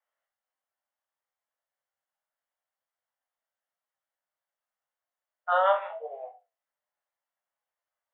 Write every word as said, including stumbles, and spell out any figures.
Amo.